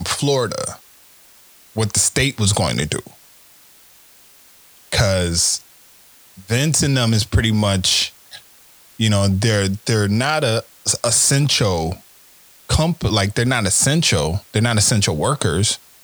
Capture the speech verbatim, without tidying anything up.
Florida what the state was going to do. Because Vince and them is pretty much, you know, they're they're not a essential company. Like they're not essential. They're not essential workers.